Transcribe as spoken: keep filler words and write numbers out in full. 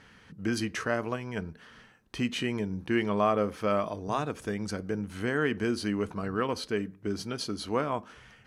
busy traveling and teaching and doing a lot of uh, a lot of things. I've been very busy with my real estate business as well.